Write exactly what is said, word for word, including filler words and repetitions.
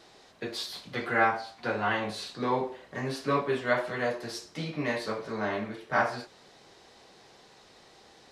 it's the graph, the line's slope, and the slope is referred as the steepness of the line which passes